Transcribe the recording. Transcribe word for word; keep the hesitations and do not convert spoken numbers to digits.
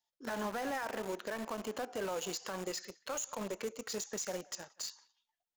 La novel·la ha rebut gran quantitat d'elogis tant d'escriptors com de crítics especialitzats.